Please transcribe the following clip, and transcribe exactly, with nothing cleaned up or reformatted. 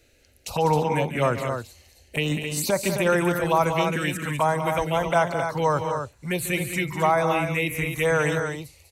total net yards. A secondary with a lot of injuries combined with a linebacker core missing Duke Riley, Nathan Gary,